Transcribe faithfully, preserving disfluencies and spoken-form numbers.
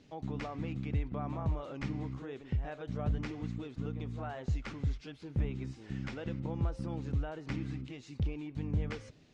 Uncle, I'll make it and buy mama a newer crib. Have her drive the newest whips, looking fly as she cruises strips in Vegas. Let her bump my songs as loud as music gets. She can't even hear us.